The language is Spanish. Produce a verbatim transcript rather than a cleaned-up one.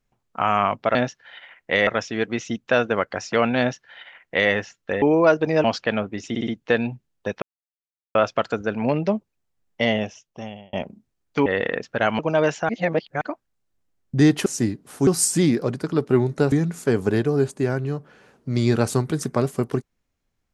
ah, para eh, recibir visitas de vacaciones. Este, tú has venido a los que nos visiten de to- todas partes del mundo. Este, tú eh, esperamos alguna vez a México. De hecho, sí, fui, yo sí, ahorita que lo preguntas, fui en febrero de este año. Mi razón principal fue porque